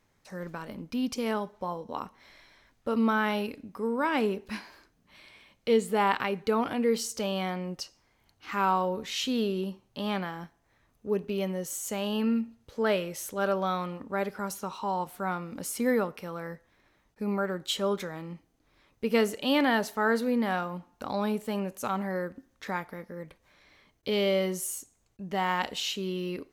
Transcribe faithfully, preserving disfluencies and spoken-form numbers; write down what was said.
heard about it in detail, blah, blah, blah. But my gripe is that I don't understand how she, Anna, would be in the same place, let alone right across the hall from a serial killer who murdered children. Because Anna, as far as we know, the only thing that's on her track record is that she